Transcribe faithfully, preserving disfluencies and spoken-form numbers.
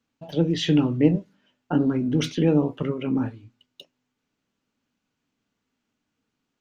tradicionalment en la indústria del programari.